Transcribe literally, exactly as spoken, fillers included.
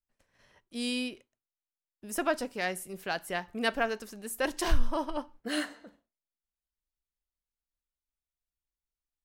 I zobacz, jaka jest inflacja. Mi naprawdę to wtedy starczało.